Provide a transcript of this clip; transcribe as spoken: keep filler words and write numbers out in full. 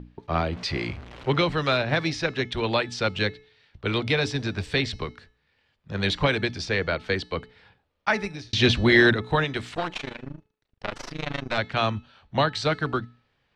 I T. We'll go from a heavy subject to a light subject, but it'll get us into the Facebook. And there's quite a bit to say about Facebook. I think this is just weird. According to Fortune dot C N N dot com, Mark Zuckerberg